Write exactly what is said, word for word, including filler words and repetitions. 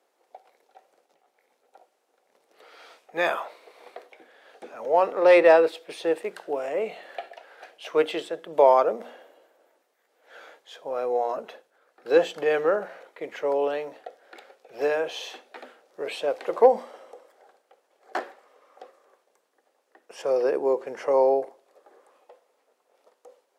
Now, I want it laid out a specific way. Switches at the bottom. So I want this dimmer controlling this receptacle so that it will control